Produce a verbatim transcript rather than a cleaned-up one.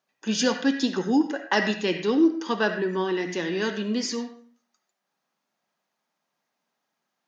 Plusieurs petits groupes habitaient donc probablement à l'intérieur d'une maison.